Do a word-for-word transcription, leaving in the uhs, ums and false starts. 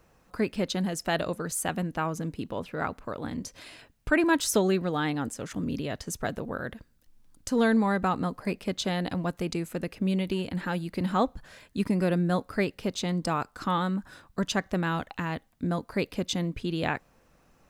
Crate Kitchen has fed over seven thousand people throughout Portland, pretty much solely relying on social media to spread the word. To learn more about Milk Crate Kitchen and what they do for the community and how you can help, you can go to milk crate kitchen dot com or check them out at milk crate kitchen p d x.